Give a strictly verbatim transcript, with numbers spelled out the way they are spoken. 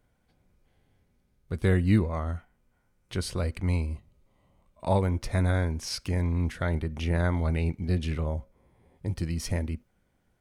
But there you are, just like me, all antenna and skin trying to jam what ain't digital into these handy